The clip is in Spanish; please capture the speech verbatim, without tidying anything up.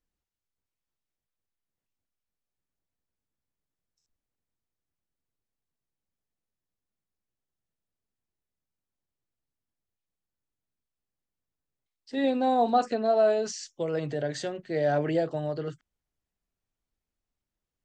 Sí, no, más que nada es por la interacción que habría con otros